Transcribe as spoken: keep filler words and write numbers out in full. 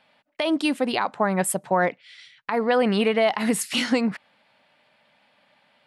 Thank you for the outpouring of support. I really needed it. I was feeling